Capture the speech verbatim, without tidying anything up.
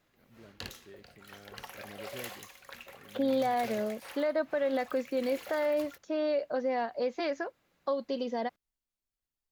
Blancos de que las armas de fuego. Claro, claro, pero la cuestión esta es que, o sea, es eso, o utilizar